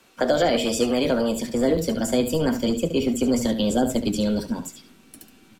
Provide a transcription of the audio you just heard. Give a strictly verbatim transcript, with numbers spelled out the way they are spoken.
Продолжающееся игнорирование этих резолюций бросает тень на авторитет и эффективность Организации Объединенных Наций.